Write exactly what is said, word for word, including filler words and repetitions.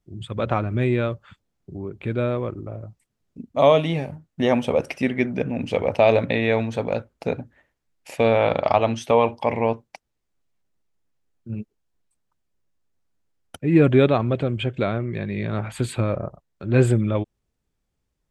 ومسابقات عالمية وكده ولا؟ اه، ليها ليها مسابقات كتير جدا، ومسابقات عالمية، ومسابقات في على مستوى القارات. مم. هي الرياضة عامة بشكل عام يعني أنا حاسسها لازم، لو